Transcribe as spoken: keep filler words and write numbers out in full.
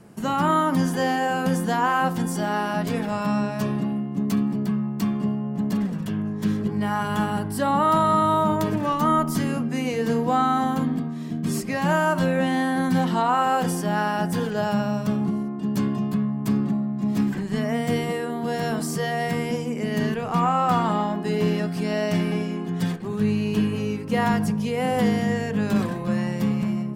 As long as there is life inside your heart, and I don't want to be the one discovering the hard sides of love. They will say it'll all be okay, but we've got to get away.